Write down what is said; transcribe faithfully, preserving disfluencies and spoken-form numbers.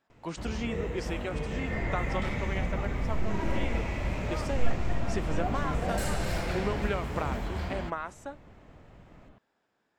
Com o estrugido, eu sei que é o estrugido, metade dos homens que comem esta merda não sabem como estrugido. Eu sei, sei fazer massa. O meu melhor prato é massa